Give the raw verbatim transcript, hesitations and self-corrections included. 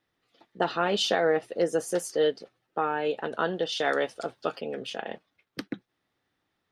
The High Sheriff is assisted by an Under Sheriff of Buckinghamshire.